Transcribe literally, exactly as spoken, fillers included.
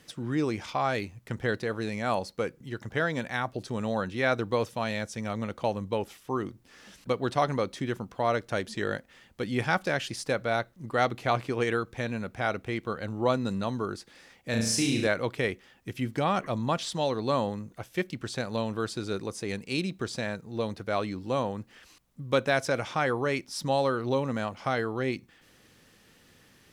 it's really high compared to everything else. But you're comparing an apple to an orange. Yeah, they're both financing. I'm going to call them both fruit. But we're talking about two different product types here. But you have to actually step back, grab a calculator, pen, and a pad of paper, and run the numbers and see that, okay, if you've got a much smaller loan, a fifty percent loan versus, a, let's say, an eighty percent loan-to-value loan, but that's at a higher rate, smaller loan amount, higher rate,